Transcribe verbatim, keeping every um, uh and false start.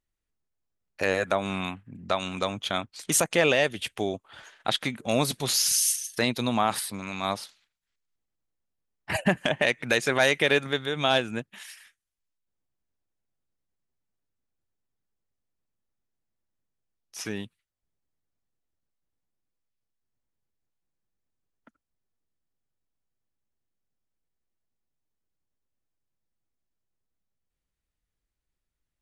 É, dá um, dá um, dá um tchan. Isso aqui é leve, tipo, acho que onze por cento no máximo, no máximo. É que daí você vai querendo beber mais, né? Sim.